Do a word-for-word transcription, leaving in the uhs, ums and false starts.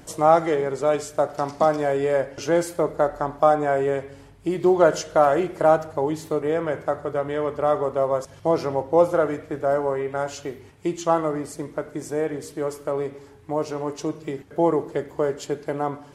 snage, jer zaista kampanja je žestoka, kampanja je i dugačka i kratka u isto vrijeme, tako da mi je evo drago da vas možemo pozdraviti, da evo i naši i članovi, i simpatizeri i svi ostali možemo čuti poruke koje ćete nam